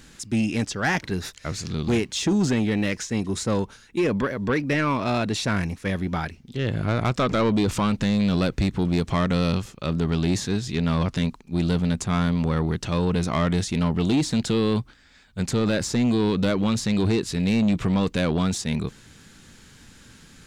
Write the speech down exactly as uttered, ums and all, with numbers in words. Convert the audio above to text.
be interactive Absolutely. With choosing your next single. So yeah, bre- break down uh, The Shining for everybody. Yeah, I, I thought that would be a fun thing to let people be a part of of the releases. You know, I think we live in a time where we're told as artists, you know, release until until that single, that one single hits, and then you promote that one single.